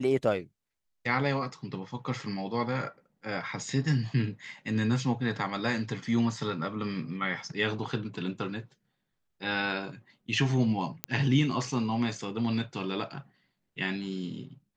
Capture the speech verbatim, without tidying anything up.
ليه طيب؟ جه عليا وقت كنت بفكر في الموضوع ده. آه، حسيت ان ان الناس ممكن يتعمل لها انترفيو مثلا قبل ما يحس- ياخدوا خدمة الانترنت. آه، يشوفوا هم اهلين اصلا ان هم يستخدموا النت ولا لا. يعني